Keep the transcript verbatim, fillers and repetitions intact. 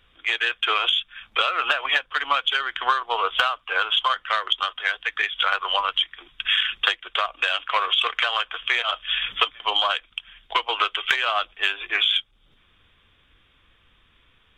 get it to us. But other than that, we had pretty much every convertible that's out there. The Smart Car was not there. I think they still have the one that you can take the top down. Sort of kind of like the Fiat. Some people might quibble that the Fiat is is